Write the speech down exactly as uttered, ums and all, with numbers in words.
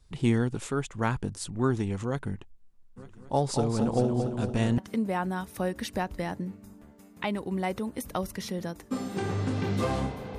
Here, the first rapids worthy of record. Also, also an old abandoned in Werna voll gesperrt werden. Eine Umleitung ist ausgeschildert.